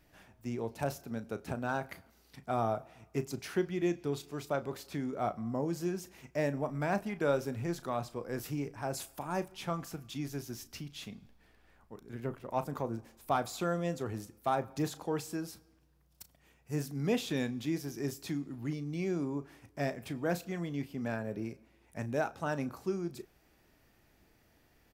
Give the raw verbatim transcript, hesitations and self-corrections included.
the Old Testament, the Tanakh. Uh, it's attributed, those first five books, to uh, Moses. And what Matthew does in his gospel is he has five chunks of Jesus' teaching, or they're often called his five sermons or his five discourses. His mission, Jesus, is to renew, uh, to rescue and renew humanity, and that plan includes